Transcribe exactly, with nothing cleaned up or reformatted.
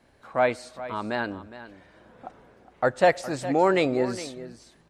Christ. Christ. Amen. Amen. Our text this morning is